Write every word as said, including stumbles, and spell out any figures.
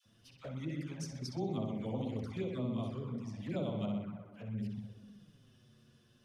ich bei mir die Grenzen gezogen habe und warum ich auch Triathlon mache und diese Jedermann-Rennen nicht